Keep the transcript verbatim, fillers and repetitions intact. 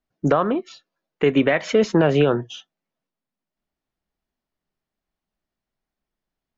D'homes, de diverses nacions.